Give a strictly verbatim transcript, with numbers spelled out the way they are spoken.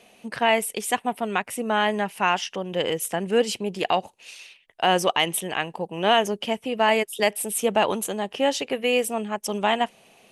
Umkreis, ich sag mal, von maximal einer Fahrstunde ist, dann würde ich mir die auch äh, so einzeln angucken, ne? Also Kathy war jetzt letztens hier bei uns in der Kirche gewesen und hat so ein Weihnachts